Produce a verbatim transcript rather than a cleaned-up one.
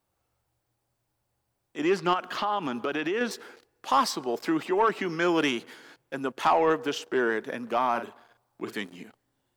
It is not common, but it is possible through your humility and the power of the Spirit and God within you.